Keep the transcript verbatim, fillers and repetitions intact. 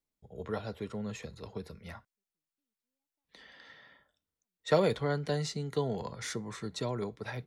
我不知道他最终的选择会怎么样。小伟突然担心跟我是不是交流不太